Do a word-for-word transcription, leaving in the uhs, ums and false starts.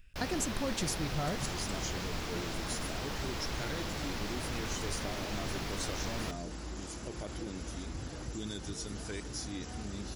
I can support you, sweetheart. Z naszego województwa oprócz karetki również została ona wyposażona w opatrunki, płyny dezynfekcji